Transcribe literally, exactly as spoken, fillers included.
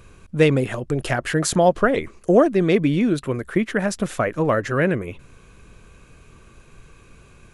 They may help in capturing small prey, or they may be used when the creature has to fight a larger enemy.